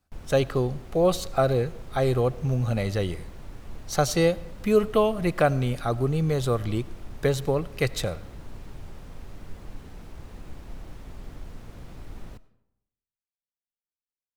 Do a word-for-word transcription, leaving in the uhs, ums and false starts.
जायखौ प'ज आरो आइ-रड मुं होनाय जायो, सासे प्यूर्टो रिकाननि आगुनि मेजर लीग बेसबल कैचार।